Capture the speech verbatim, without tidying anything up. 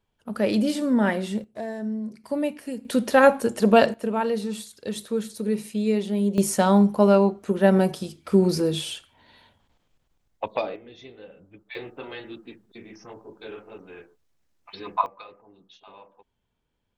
Ok, e diz-me mais, hum, como é que tu trata, traba- trabalhas as, as tuas fotografias em edição? Qual é o programa que, que usas? Opa, imagina, depende também do tipo de edição que eu queira fazer. Por exemplo, há bocado quando eu te estava a falar.